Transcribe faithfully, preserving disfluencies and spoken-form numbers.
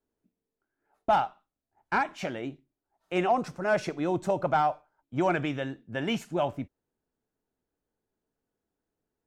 But actually, in entrepreneurship, we all talk about you want to be the, the least wealthy